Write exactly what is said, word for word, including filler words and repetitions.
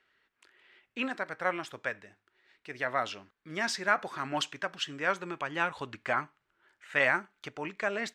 Είναι τα πετράλαινα στο πέντε και διαβάζω μια σειρά από χαμόσπιτα που συνδυάζονται με παλιά αρχοντικά, θέα και πολύ καλές